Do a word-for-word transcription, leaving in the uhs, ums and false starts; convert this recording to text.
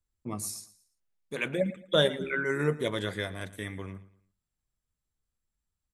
Olmaz. Böyle ben buradayım böyle lölölöp yapacak yani erkeğin burnu.